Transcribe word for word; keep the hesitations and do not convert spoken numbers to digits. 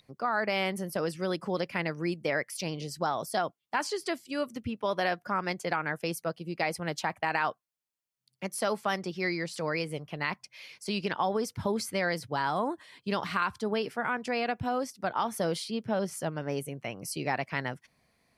gardens. And so it was really cool to kind of read their exchange as well. So that's just a few of the people that have commented on our Facebook. If you guys want to check that out. It's so fun to hear your stories and connect. So you can always post there as well. You don't have to wait for Andrea to post, but also she posts some amazing things. So you got to kind of